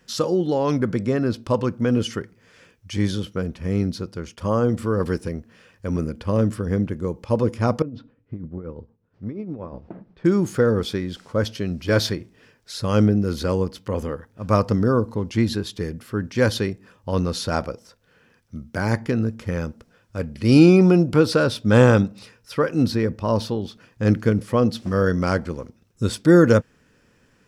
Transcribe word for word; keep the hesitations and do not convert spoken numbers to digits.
so long to begin his public ministry. Jesus maintains that there's time for everything, and when the time for him to go public happens, he will. Meanwhile, two Pharisees questioned Jesse, Simon the Zealot's brother, about the miracle Jesus did for Jesse on the Sabbath. Back in the camp, a demon-possessed man threatens the apostles and confronts Mary Magdalene. The spirit